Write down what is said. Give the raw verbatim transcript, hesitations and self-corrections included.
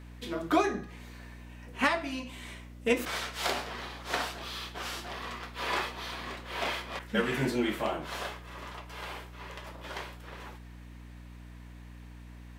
You know, good, happy, and everything's gonna be fine.